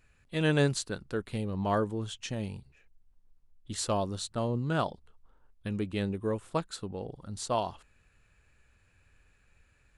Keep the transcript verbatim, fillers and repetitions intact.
In an instant there came a marvelous change. He saw the stone melt and begin to grow flexible and soft.